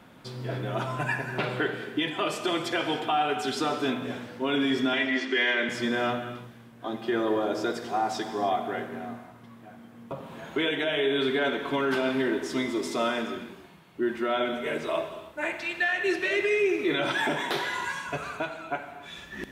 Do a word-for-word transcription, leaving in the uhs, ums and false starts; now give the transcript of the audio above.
Yeah, I know. You know, Stone Temple Pilots or something. Yeah. One of these nineties bands, you know, on K L O S. That's classic rock right now. Yeah. We had a guy, there's a guy in the corner down here that swings those signs, and we were driving, the guy's all, nineteen nineties, baby! You know?